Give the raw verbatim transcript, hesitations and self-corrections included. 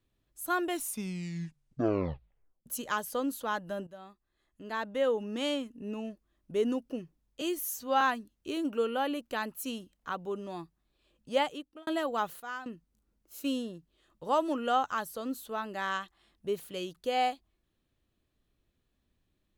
sambe si ti ason swa dandan ngabe ome nu benukun iswa inglololi kanti abono ye ikplale wafam fi romulo ason swa nga befle ike